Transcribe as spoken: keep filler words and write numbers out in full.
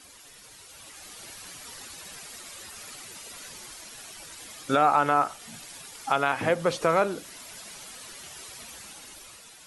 لا، انا انا احب اشتغل.